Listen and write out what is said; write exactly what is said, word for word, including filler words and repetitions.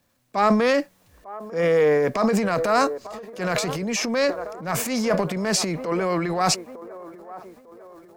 Πάμε, ε, πάμε δυνατά και να ξεκινήσουμε, να φύγει από τη μέση, το λέω λίγο άσχημα,